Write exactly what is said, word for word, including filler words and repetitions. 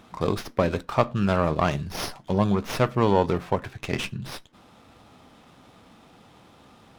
close by the Cottonera lines, along with several other fortifications.